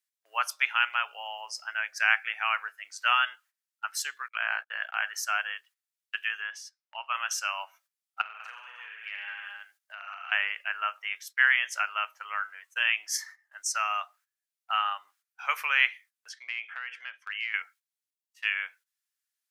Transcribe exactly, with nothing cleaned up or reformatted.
what's behind my walls. I know exactly how everything's done. I'm super glad that I decided to do this all by myself. I would totally do it again. Uh, I, I love the experience. I love to learn new things. And so um, hopefully this can be encouragement for you to